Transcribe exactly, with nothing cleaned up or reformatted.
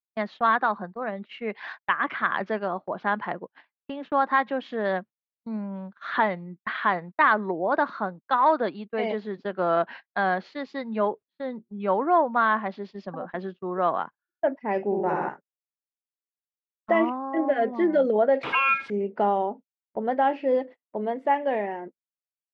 面刷到很多人去打卡这个火山排骨，听说它就是，嗯，很很大摞的很高的一堆，就对。是这个，呃，是是牛是牛肉吗？还是是什么？哦。还是猪肉啊？是排骨吧。但是真的真的哦。摞得超级高，我们当时我们三个人